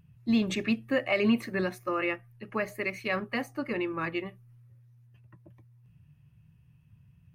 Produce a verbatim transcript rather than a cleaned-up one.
L'incipit è l'inizio della storia e può essere sia un testo che un'immagine.